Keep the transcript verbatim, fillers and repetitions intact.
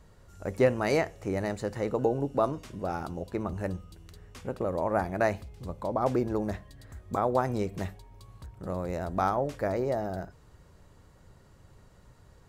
Ở trên máy á, thì anh em sẽ thấy có bốn nút bấm và một cái màn hình rất là rõ ràng ở đây, và có báo pin luôn nè, báo quá nhiệt nè, rồi báo cái